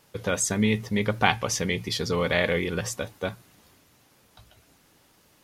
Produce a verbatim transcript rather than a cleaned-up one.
Törölte a szemét, még a pápa szemét is az orrára illesztette.